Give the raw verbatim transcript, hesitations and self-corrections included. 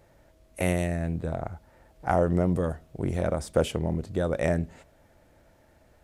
And uh, I remember we had a special moment together. And